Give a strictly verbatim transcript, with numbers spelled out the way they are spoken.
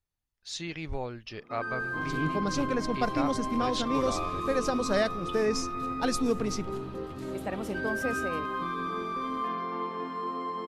Si rivolge a bambini. Información que les compartimos, estimados amigos. Regresamos allá con ustedes al estudio principal. Estaremos entonces... Eh...